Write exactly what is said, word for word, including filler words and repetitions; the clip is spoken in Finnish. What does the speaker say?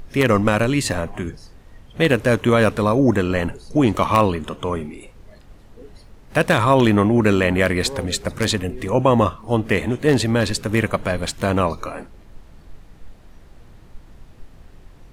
Tiedon määrä lisääntyy. Meidän täytyy ajatella uudelleen, kuinka hallinto toimii. Tätä hallinnon uudelleenjärjestämistä presidentti Obama on tehnyt ensimmäisestä virkapäivästään alkaen.